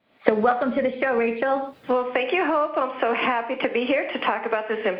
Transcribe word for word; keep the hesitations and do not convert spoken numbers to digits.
So welcome to the show, Rachel. Well, thank you, Hope. I'm so happy to be here to talk about this